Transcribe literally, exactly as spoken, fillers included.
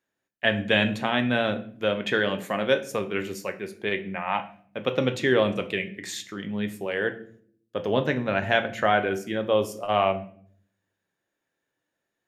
and then tying the the material in front of it, so there's just, like, this big knot, uh, but the material ends up getting extremely flared. But the one thing that I haven't tried is, you know, those, um